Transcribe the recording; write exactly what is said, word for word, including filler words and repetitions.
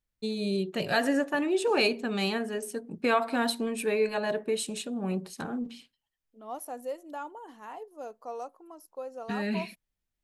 E tem, às vezes até não enjoei também. Às vezes, eu- pior que eu acho que no enjoei a galera pechincha muito, sabe? Nossa, às vezes me dá uma raiva, coloca umas coisas lá, o povo É.